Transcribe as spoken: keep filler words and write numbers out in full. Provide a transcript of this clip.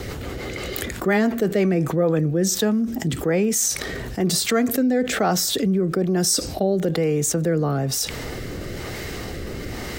Grant that they may grow in wisdom and grace and strengthen their trust in your goodness all the days of their lives.